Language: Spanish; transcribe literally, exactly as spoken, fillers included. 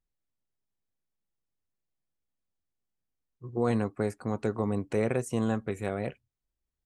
Bueno, pues como te comenté, recién la empecé a ver.